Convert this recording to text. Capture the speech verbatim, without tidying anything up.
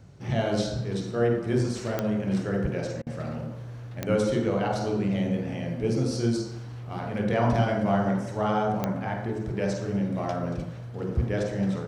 has is very business friendly and is very pedestrian friendly. And those two go absolutely hand in hand. Businesses uh, in a downtown environment thrive on an active pedestrian environment where the pedestrians are